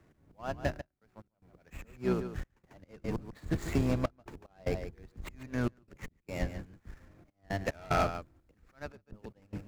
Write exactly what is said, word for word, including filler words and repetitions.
One, the first one I'm going to show you, and it, it looks to seem like there's two new skins, and uh, in front of a building